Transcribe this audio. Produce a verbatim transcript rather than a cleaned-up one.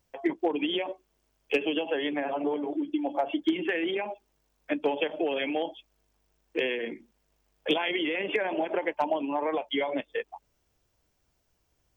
por día. Eso ya se viene dando los últimos casi quince días. Entonces podemos, eh, la evidencia demuestra que estamos en una relativa meseta.